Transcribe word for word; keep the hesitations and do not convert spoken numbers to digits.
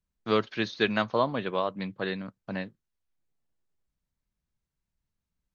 WordPress üzerinden falan mı acaba admin paneli? Panel.